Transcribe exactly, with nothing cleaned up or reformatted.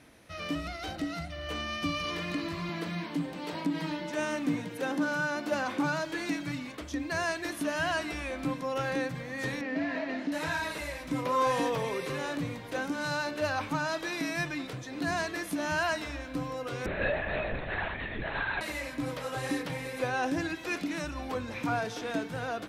جاني تهادى حبيبي كنا نسايم غريبي جاني تهادى حبيبي كنا نسايم غريبي تاه الفكر والحاشا ذاب